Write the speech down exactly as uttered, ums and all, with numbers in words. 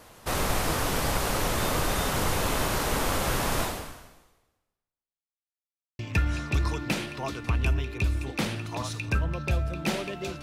We couldn't bother, man, you're making it fucking impossible. I'm about to